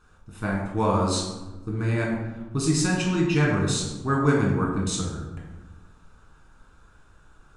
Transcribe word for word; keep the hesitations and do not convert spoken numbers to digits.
The fact was, the man was essentially generous where women were concerned.